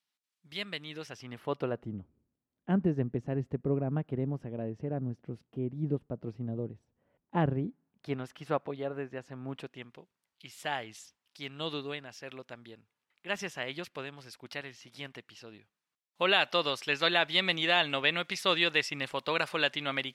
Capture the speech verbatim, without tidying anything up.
Bienvenidos a Cinefoto Latino. Antes de empezar este programa queremos agradecer a nuestros queridos patrocinadores. Arri, quien nos quiso apoyar desde hace mucho tiempo, y Sais, quien no dudó en hacerlo también. Gracias a ellos podemos escuchar el siguiente episodio. Hola a todos, les doy la bienvenida al noveno episodio de Cinefotógrafo Latinoamericano.